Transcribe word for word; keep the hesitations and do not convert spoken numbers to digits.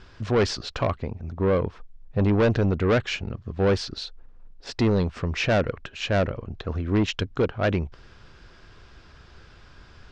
voices talking in the grove, and he went in the direction of the voices, stealing from shadow to shadow until he reached a good hiding place.